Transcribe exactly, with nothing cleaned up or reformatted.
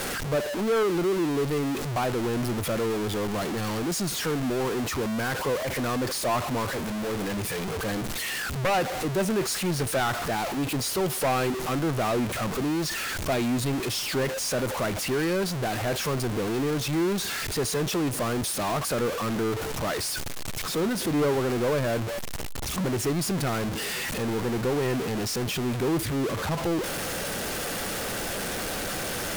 But we are literally living by the whims of the Federal Reserve right now, and this has turned more into a macroeconomic stock market than more than anything, okay? But it doesn't excuse the fact that we can still find undervalued companies by using a strict set of criteria that hedge funds and billionaires use to essentially find stocks that are underpriced. So in this video, we're going to go ahead, I'm going to save you some time, and we're going to go in and essentially go through a couple